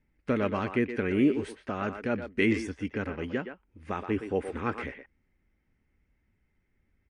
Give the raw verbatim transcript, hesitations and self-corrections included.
طلباء کے تئیں استاد کا بے عزتی کا رویہ واقعی خوفناک ہے۔